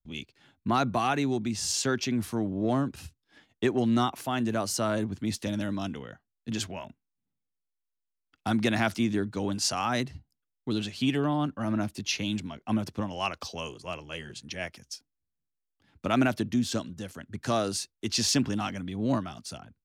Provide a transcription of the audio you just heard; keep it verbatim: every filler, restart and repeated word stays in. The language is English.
week. My body will be searching for warmth. It will not find it outside with me standing there in my underwear. It just won't. I'm going to have to either go inside where there's a heater on, or I'm going to have to change my, I'm going to have to put on a lot of clothes, a lot of layers and jackets. But I'm going to have to do something different because it's just simply not going to be warm outside.